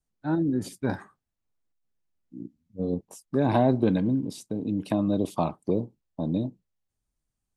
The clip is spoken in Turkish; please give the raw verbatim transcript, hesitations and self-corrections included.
Yani işte evet. Ya her dönemin işte imkanları farklı. Hani